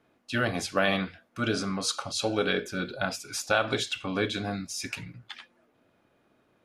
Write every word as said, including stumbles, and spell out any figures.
During his reign, Buddhism was consolidated as the established religion in Sikkim.